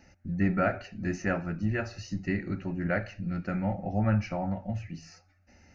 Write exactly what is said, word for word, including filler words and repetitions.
Des bacs desservent diverses cités autour du lac, notamment Romanshorn en Suisse.